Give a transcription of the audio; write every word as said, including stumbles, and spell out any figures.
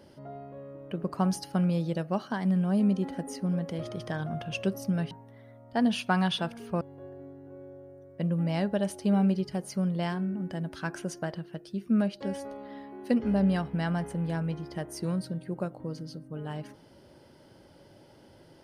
Du bekommst von mir jede Woche eine neue Meditation, mit der ich dich darin unterstützen möchte, deine Schwangerschaft vor. Wenn du mehr über das Thema Meditation lernen und deine Praxis weiter vertiefen möchtest, finden bei mir auch mehrmals im Jahr Meditations- und Yogakurse sowohl live